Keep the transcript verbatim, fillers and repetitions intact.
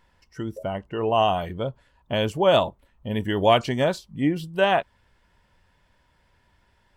Truth Factor Live as well. And if you're watching us, use that.